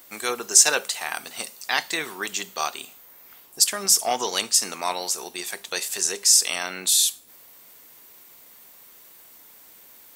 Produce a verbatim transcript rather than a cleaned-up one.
and go to the Setup tab and hit Active Rigid Body. This turns all the links in the models that will be affected by physics and